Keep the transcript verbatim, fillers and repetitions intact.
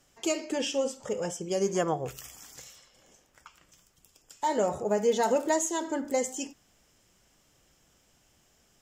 quelque chose près. Ouais, c'est bien des diamants ronds. Alors, on va déjà replacer un peu le plastique.